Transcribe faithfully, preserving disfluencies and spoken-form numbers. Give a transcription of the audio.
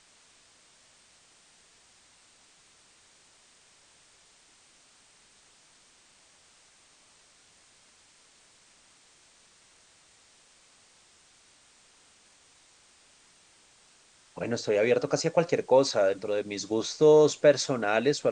Bueno, estoy abierto casi a cualquier cosa. Dentro de mis gustos personales o